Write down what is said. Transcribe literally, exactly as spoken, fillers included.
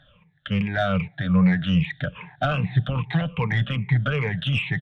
che l'arte non agisca, anzi purtroppo nei tempi brevi agisce